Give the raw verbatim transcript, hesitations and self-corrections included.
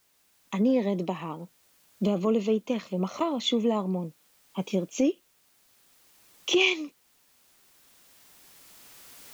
אני ארד בהר, ואבוא לביתך, ומחר אשוב לארמון. את תרצי? כן,